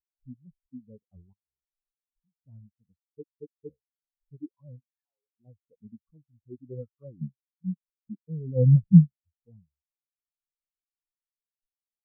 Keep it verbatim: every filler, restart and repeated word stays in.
He must be like Allah. He stands for the thick, thick, thick, for the iron power of life that may be concentrated in a phrase, the all or nothing of God.